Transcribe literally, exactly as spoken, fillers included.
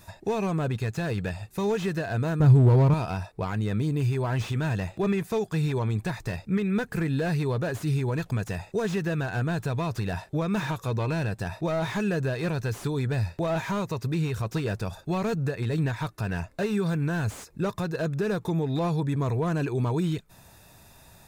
ورمى بكتائبه فوجد أمامه ووراءه وعن يمينه وعن شماله ومن فوقه ومن تحته من مكر الله وبأسه ونقمته. وجد ما أمات باطله ومحق ضلالته وأحل دائرة السوء به وأحاطت به خطيئته ورد إلينا حقنا. أيها الناس، لقد أبدلكم الله بمروان الأموي